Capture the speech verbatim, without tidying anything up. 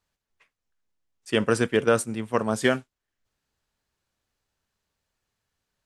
Siempre se pierde bastante información.